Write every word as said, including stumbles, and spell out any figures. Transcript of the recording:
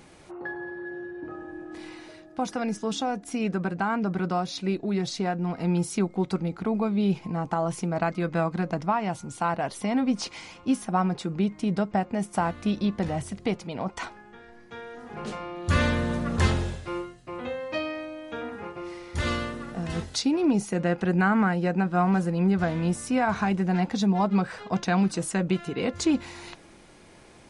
Poštovani slušalci, dobar dan, dobrodošli u još jednu emisiju Kulturni krugovi na talasima Radio Beograda dva. Ja sam Sara Arsenović i sa vama ću biti do petnaest sati i pedeset pet minuta. Čini mi se da je pred nama jedna veoma zanimljiva emisija. Hajde da ne kažemo odmah o čemu će sve biti reči.